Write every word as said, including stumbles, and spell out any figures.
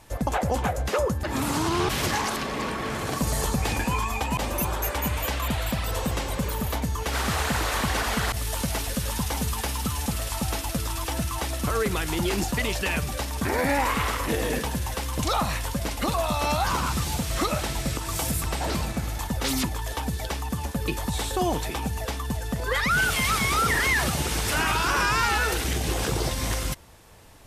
Hurry, my minions, finish them! Um, it's salty.